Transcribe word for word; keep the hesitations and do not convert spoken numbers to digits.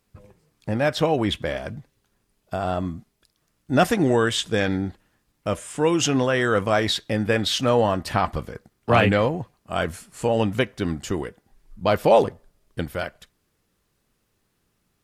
and that's always bad. Um, nothing worse than a frozen layer of ice and then snow on top of it. Right. I know. I've fallen victim to it. By falling, in fact.